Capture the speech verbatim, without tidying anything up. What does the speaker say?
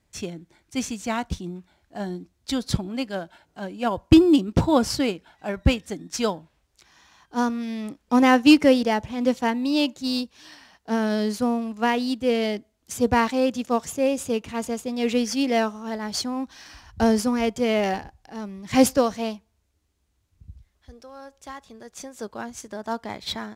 前，这些家庭，嗯、呃，就从那个呃要濒临破碎而被拯救。Um, on a vu qu'il y a plein de familles qui euh, ont failli de séparer, divorcer. C'est grâce au Seigneur Jésus leurs relations euh, ont été euh, restaurées. 很多家庭的亲子关系得到改善。